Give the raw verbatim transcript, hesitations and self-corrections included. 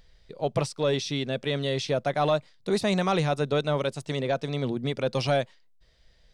oprsklejší, nepríjemnejší a tak, ale to by sme ich nemali hádzať do jedného vreca s tými negatívnymi ľuďmi, pretože